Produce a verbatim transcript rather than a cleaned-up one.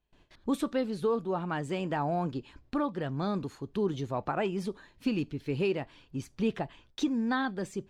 O supervisor do armazém da O N G Programando o Futuro de Valparaíso, Felipe Ferreira, explica que nada se